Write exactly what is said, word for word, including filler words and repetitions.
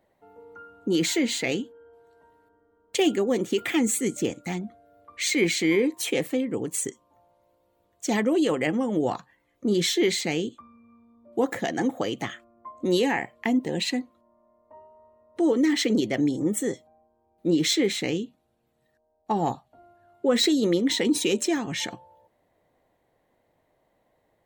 你是谁？这个问题看似简单，事实却非如此。假如有人问我你是谁，我可能回答尼尔·安德森。不，那是你的名字。你是谁？哦，我是一名神学教授。